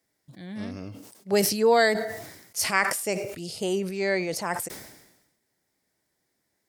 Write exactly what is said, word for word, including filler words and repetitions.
Mm-hmm. With your toxic behavior, your toxic